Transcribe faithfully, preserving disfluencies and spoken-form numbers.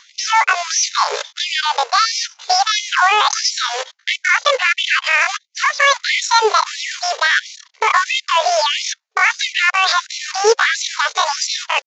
For over thirty years, Boston Power has been the best destination for